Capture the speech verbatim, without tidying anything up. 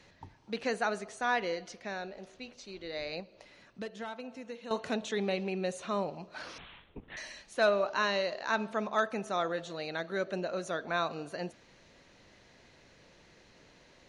because I was excited to come and speak to you today, but driving through the hill country made me miss home. So I, I'm from Arkansas originally, and I grew up in the Ozark Mountains, and